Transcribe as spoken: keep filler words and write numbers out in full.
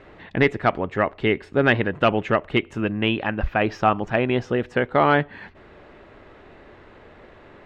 and hits a couple of drop kicks. Then they hit a double drop kick to the knee and the face simultaneously of Turkai.